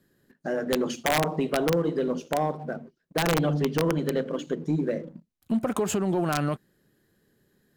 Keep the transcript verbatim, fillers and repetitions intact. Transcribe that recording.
eh, dello sport, i valori dello sport, dare ai nostri giovani delle prospettive. Un percorso lungo un anno.